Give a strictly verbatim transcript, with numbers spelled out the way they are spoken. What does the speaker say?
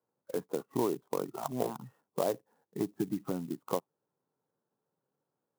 ester fluids, for example, yeah. right? It's a different viscosity.